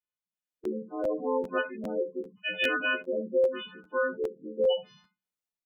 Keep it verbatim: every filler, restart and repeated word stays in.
The entire world recognizes and every pandemic confirmed this result.